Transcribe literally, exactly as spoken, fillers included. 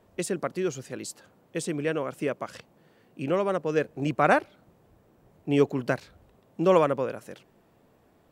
es el Partido Socialista, es Emiliano García Paje. Y no lo van a poder ni parar ni ocultar. No lo van a poder hacer.